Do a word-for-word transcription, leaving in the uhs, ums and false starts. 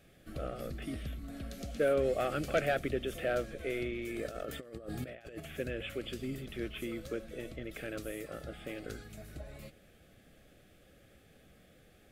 uh, piece. So uh, I'm quite happy to just have a uh, sort of a matted finish, which is easy to achieve with any kind of a, a sander.